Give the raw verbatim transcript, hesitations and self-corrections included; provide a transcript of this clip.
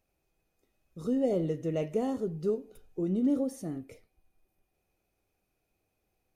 Ruelle de la Gare d'Eau au numéro cinq